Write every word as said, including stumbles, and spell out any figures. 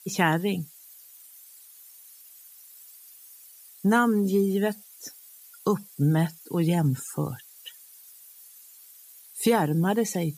kärring. Namngivet, uppmätt och jämfört. Fjärmade sig